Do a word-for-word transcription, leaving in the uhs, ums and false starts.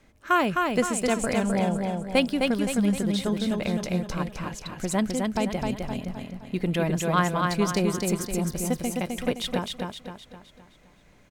Hi, Hi, this, Hi, is this is Deborah Ann Wool. Thank you Thank for you listening to the Children of Airtime podcast, podcast, presented, presented by Debbie. You can join you can us live on Tuesdays at six p.m. Pacific at twitch dot com.